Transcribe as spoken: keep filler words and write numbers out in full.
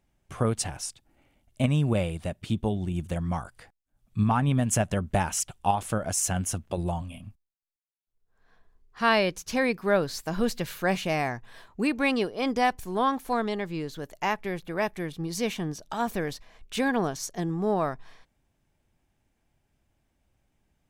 Protest. Any way that people leave their mark. Monuments at their best offer a sense of belonging. Hi, it's Terry Gross, the host of Fresh Air. We bring you in-depth, long-form interviews with actors, directors, musicians, authors, journalists, and more.